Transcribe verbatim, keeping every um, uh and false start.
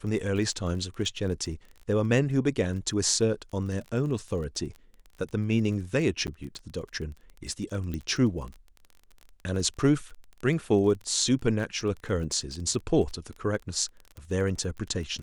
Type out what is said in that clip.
From the earliest times of Christianity, there were men who began to assert on their own authority that the meaning they attribute to the doctrine is the only true one, and as proof bring forward supernatural occurrences in support of the correctness of their interpretation.